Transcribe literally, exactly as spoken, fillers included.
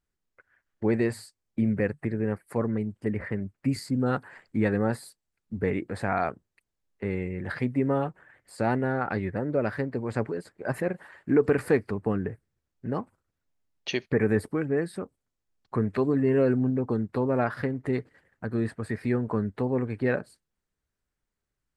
Puedes invertir de una forma inteligentísima y además, veri- o sea, eh, legítima, sana, ayudando a la gente. O sea, puedes hacer lo perfecto, ponle, ¿no? Sí. Pero después de eso, con todo el dinero del mundo, con toda la gente a tu disposición, con todo lo que quieras,